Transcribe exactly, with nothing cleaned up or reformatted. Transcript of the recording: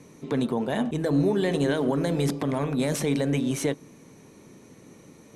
பண்ணிக்கோங்க. இந்த மூணில் நீங்கள் ஏதாவது ஒன்றை மிஸ் பண்ணாலும் என் சைட்லேருந்து ஈஸியாக